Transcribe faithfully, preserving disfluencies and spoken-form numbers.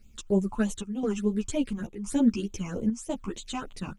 or the quest of knowledge will be taken up in some detail in a separate chapter.